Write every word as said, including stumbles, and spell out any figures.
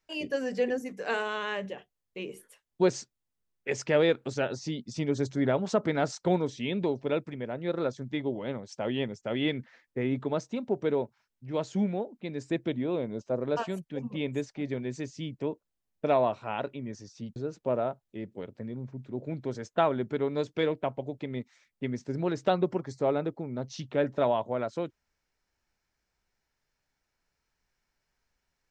Y entonces yo no siento, ah, ya, listo. Pues es que, a ver, o sea, si, si nos estuviéramos apenas conociendo, fuera el primer año de relación, te digo, bueno, está bien, está bien, te dedico más tiempo, pero yo asumo que en este periodo de nuestra relación tú Asumo. entiendes que yo necesito trabajar y necesito cosas para eh, poder tener un futuro juntos estable, pero no espero tampoco que me, que me estés molestando porque estoy hablando con una chica del trabajo a las ocho.